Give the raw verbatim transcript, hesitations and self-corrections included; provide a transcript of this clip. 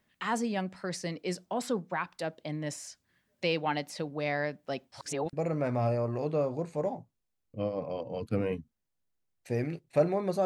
as a young person is also wrapped up in this. They wanted to wear like برا معايا الأوضة غرفة رعب اه اه اه تمام فاهمني فالمهم